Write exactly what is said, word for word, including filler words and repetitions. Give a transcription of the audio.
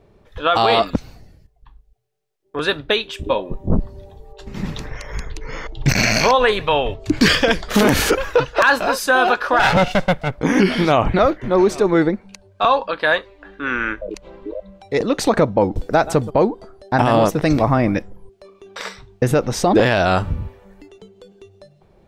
Did I uh, win? Was it beach ball? Volleyball! Has the server crashed? No. No, no, we're still moving. Oh, okay. Hmm. It looks like a boat. That's a boat? And then uh, what's the thing behind it? Is that the sun? Yeah.